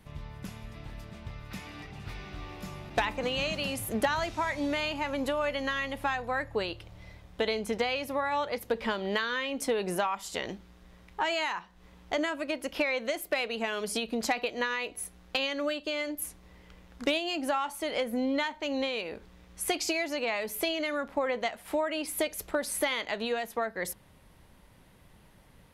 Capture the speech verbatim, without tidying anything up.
Back in the eighties, Dolly Parton may have enjoyed a nine to five work week, but in today's world, it's become nine to exhaustion. Oh yeah, and don't forget to carry this baby home so you can check it nights and weekends. Being exhausted is nothing new. Six years ago, C N N reported that forty-six percent of U S workers